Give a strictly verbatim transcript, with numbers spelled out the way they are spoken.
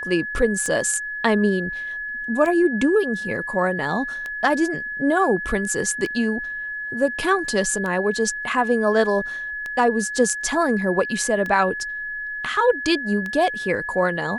exactly, Princess. I mean, what are you doing here, Coronel? I didn't know, Princess, that you... The Countess and I were just having a little... I was just telling her what you said about... How did you get here, Coronel?